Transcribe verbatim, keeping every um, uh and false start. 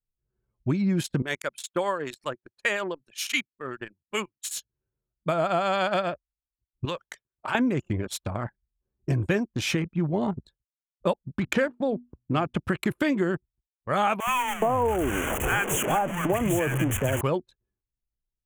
We used to make up stories like the tale of the sheepbird in Boots. But look, I'm making a star. Invent the shape you want. Oh, be careful not to prick your finger. Bravo! Oh, that's, that's one more piece. Quilt,